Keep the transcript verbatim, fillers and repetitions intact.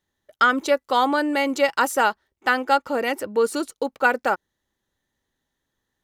आमचे common man जे आसा तांकां खरेंच बसूच उपकारता.